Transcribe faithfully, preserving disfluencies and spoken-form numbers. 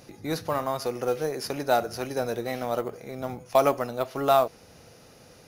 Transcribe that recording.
Use பண்ணணும் சொல்கிறது சொல்லி தர சொல்லி தந்துருக்கேன். இன்னும் வர இன்னும் ஃபாலோ பண்ணுங்கள் ஃபுல்லாக.